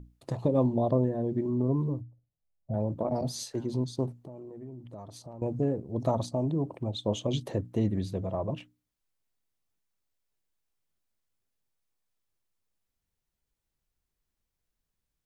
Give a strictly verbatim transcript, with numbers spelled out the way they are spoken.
Muhtemelen vardı yani bilmiyorum da. Yani bayağı sekizinci sınıftan ne bileyim dershanede o dershanede yoktu mesela. O sadece TED'deydi bizle beraber.